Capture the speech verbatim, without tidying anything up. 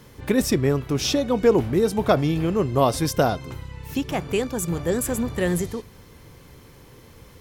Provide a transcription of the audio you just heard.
Crescimento chegam pelo mesmo caminho no nosso estado. Fique atento às mudanças no trânsito